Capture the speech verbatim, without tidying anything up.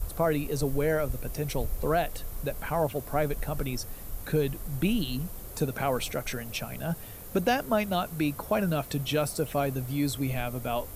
This party is aware of the potential threat that powerful private companies could be to the power structure in China, but that might not be quite enough to justify the views we have about